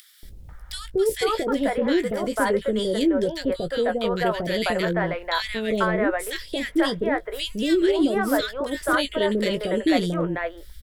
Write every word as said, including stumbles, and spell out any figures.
తూర్పు సరిహద్దు భారతదేశంలోని ఎక్కువగా ఉండే పర్వతాలైన ఆరావళి, సహ్యాద్రి, వింధ్య మరియు సాత్పురా శ్రేణులను కలిగి ఉన్నాయి.